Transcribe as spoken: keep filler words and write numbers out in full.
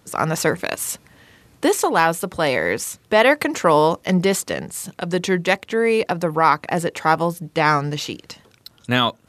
on the surface. This allows the players better control and distance of the trajectory of the rock as it travels down the sheet. Now,